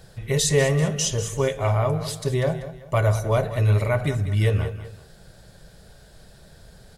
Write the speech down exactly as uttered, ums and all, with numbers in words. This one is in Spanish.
Ese año se fue a Austria para jugar en el Rapid Viena.